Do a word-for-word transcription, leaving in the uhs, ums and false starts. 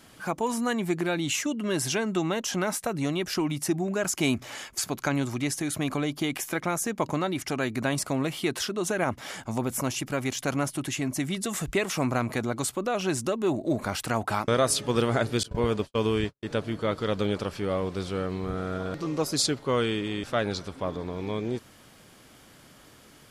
H Poznań wygrali siódmy z rzędu mecz na stadionie przy ulicy Bułgarskiej. W spotkaniu dwudziestej ósmej kolejki Ekstraklasy pokonali wczoraj gdańską Lechię trzy do zera. W obecności prawie czternastu tysięcy widzów pierwszą bramkę dla gospodarzy zdobył Łukasz Trałka. Raz się podrywałem w pierwszej połowie do przodu i, i ta piłka akurat do mnie trafiła. Uderzyłem e, dosyć szybko i fajnie, że to wpadło. No, no, nic